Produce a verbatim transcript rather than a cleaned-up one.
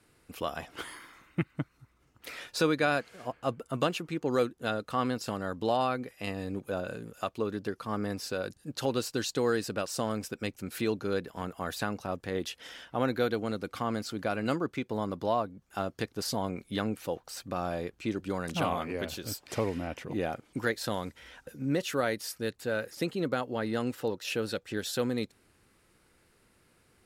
fly. So we got a, a bunch of people wrote uh, comments on our blog and uh, uploaded their comments, uh, told us their stories about songs that make them feel good on our SoundCloud page. I want to go to one of the comments. We got a number of people on the blog uh, picked the song Young Folks by Peter, Bjorn, and John, oh, yeah. which is a total natural. Yeah, great song. Mitch writes that uh, thinking about why Young Folks shows up here so many